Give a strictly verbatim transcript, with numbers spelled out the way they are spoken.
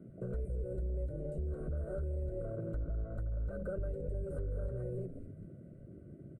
Kama